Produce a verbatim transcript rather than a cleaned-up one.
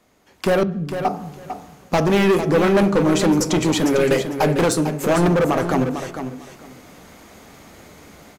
പതിനേഴ് government commercial ഇൻസ്റ്റിറ്റ്യൂഷനുകളുടെ അഡ്രസ്സും phone നമ്പറും അടക്കം